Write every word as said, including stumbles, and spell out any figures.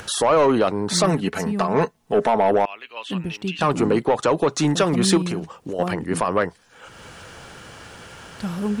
所有人生而平等。奧巴馬話呢個信念支撐住美國走過戰爭與蕭條、和平與繁榮。